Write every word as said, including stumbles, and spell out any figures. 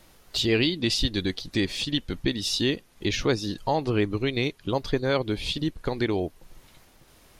Thierry décide de quitter Philippe Pélissier et choisit André Brunet, l'entraîneur de Philippe Candeloro.